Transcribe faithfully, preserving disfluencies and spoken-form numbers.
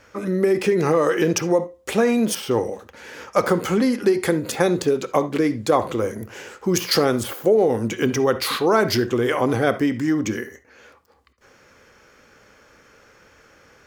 making her into a plain sort, a completely contented ugly duckling who's transformed into a tragically unhappy beauty.